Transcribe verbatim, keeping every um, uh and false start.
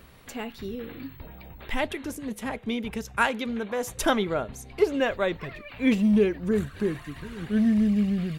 attack you. Patrick doesn't attack me because I give him the best tummy rubs. Isn't that right, Patrick? Isn't that right, Patrick?